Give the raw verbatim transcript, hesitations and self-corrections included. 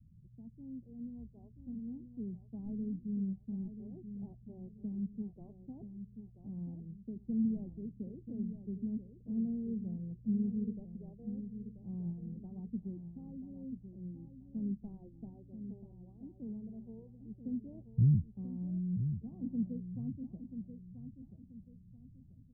The second annual golf tournament is Friday, June twenty-fourth at the Changshi Golf Club. Um, so it's going to be a great day for business owners and the community to get together. Um, got lots of great prizes, a twenty-five thousand hole in one for one of the holes if you sink it. Um, yeah, and some great sponsorship. Some great sponsorship. Some great sponsorship.